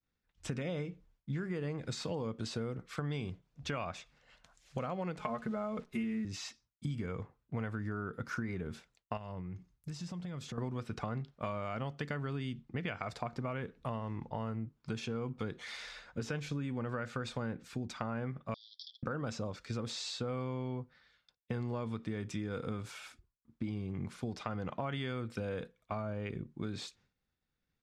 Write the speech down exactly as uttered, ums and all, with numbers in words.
Today, you're getting a solo episode from me, Josh. What I want to talk about is ego whenever you're a creative. Um, this is something I've struggled with a ton. Uh, I don't think I really, maybe I have talked about it um, on the show, but essentially whenever I first went full time, uh, I burned myself because I was so in love with the idea of being full time in audio that I was